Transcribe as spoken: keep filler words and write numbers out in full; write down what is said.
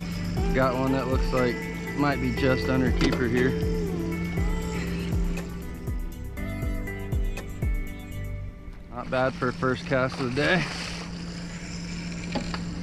Got one that looks like might be just under keeper here. Not bad for first cast of the day.